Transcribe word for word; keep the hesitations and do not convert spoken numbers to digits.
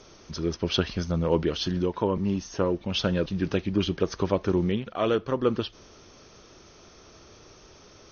co to jest powszechnie znany objaw, czyli dookoła miejsca ukąszenia taki duży plackowaty rumień, ale problem też